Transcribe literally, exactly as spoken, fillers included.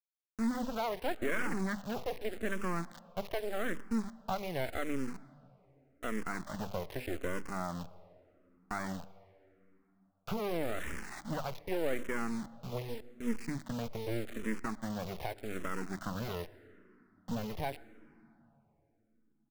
That's a valid question. Yeah. You're supposed to be the pinnacle of studying art. I mean, I, I mean, um, I, I guess I'll appreciate that. Um, I, uh, you know, I feel like, um, when you, you choose to make a move to do something that you're passionate about as a career, you know, you're passionate